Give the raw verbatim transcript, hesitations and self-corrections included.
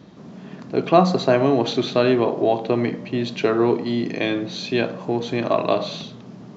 The class assignment was to study about Walter Makepeace Gerard Ee and Syed Hussein Alatas